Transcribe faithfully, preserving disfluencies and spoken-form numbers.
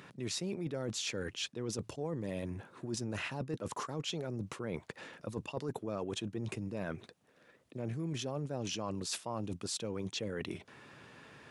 Near Saint Medard's Church, there was a poor man who was in the habit of crouching on the brink of a public well which had been condemned, and on whom Jean Valjean was fond of bestowing charity.